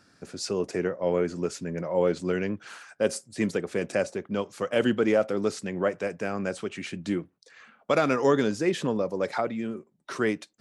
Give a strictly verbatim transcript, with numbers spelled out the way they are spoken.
a facilitator, always listening and always learning. That seems like a fantastic note for everybody out there listening. Write that down. That's what you should do. But on an organizational level, like how do you create